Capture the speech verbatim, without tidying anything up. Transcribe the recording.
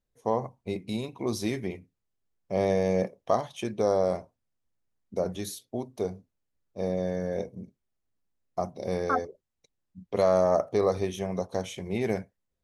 For- E, e, inclusive, é, parte da, da disputa é, a- é, pra, pela região da Caxemira